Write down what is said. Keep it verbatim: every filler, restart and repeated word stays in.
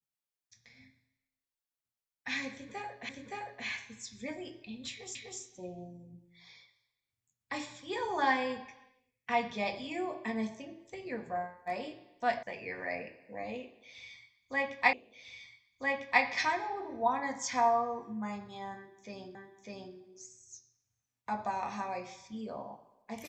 I think that I think that it's really interesting. I feel like I get you, and I think that you're right, but that you're right, right? Like like I kind of would want to tell my man things about how I feel.